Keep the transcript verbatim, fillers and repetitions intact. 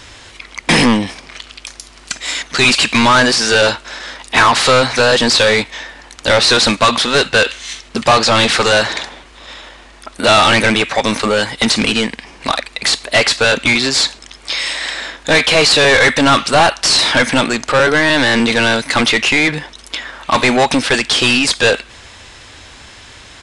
Please keep in mind this is a alpha version, so there are still some bugs with it, but the bugs are only for the they're only going to be a problem for the intermediate, like ex expert users. Okay, so open up that, open up the program, and you're going to come to your cube. I'll be walking through the keys, but